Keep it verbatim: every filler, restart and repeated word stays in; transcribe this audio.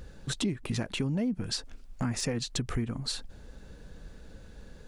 Duke is at your neighbour's, I said to Prudence.